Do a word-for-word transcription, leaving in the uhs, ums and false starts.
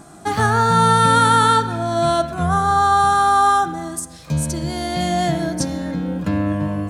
I have a promise still to